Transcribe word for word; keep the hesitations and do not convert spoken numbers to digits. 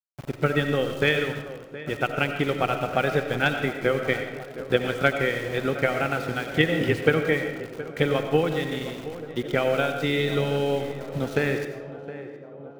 ir perdiendo dos cero y estar tranquilo para tapar ese penalti. Creo que demuestra que es lo que ahora Nacional quiere y espero que, que lo apoyen y, y que ahora sí lo, no sé,